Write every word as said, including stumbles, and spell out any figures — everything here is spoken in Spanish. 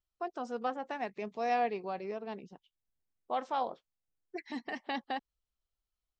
Pues entonces vas a tener tiempo de averiguar y de organizar. Por favor.